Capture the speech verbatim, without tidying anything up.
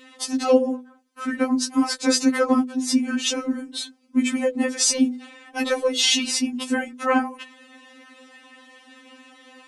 To know our dogs asked us to go up and see her showrooms, which we had never seen, and of which she seemed very proud.